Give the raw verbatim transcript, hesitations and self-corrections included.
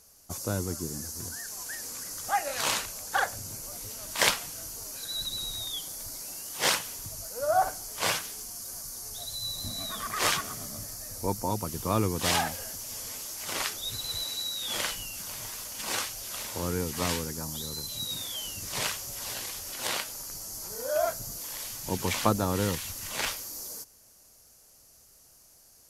Αυτά εδώ κύριε. Όπα, όπα και το άλογο τώρα. Ωραίος, μπράβο ρε Γκάμαλε, ωραίος. Όπως πάντα ωραίος.